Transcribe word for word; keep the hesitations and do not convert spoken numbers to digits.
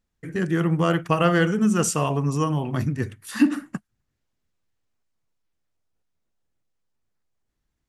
de diyorum bari para verdiniz de sağlığınızdan olmayın diyorum.